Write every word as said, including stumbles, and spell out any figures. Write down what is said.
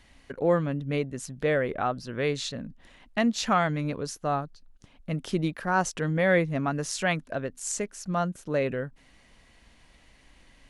Ormond made this very observation, and charming it was thought, and Kitty Craster married him on the strength of it six months later.